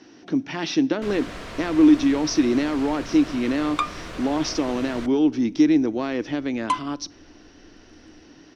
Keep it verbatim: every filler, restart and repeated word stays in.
compassion. Don't let our religiosity and our right thinking and our lifestyle and our worldview get in the way of having our hearts